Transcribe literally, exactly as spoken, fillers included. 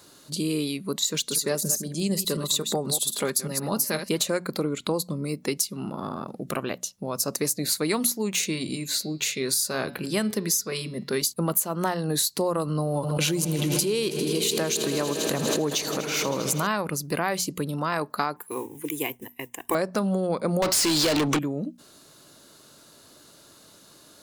и вот все, что связано с медийностью, оно все полностью строится на эмоциях. Я человек, который виртуозно умеет этим а, управлять. Вот, соответственно, и в своем случае, и в случае с клиентами своими, то есть эмоциональную сторону жизни людей, и я считаю, что я вот прям очень хорошо знаю, разбираюсь и понимаю, как влиять на это. Поэтому эмоции я люблю.